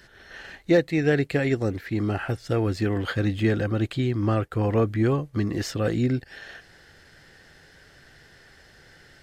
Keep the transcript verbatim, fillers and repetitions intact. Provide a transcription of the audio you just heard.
يأتي ذلك أيضا فيما حث وزير الخارجية الأمريكي ماركو روبيو من إسرائيل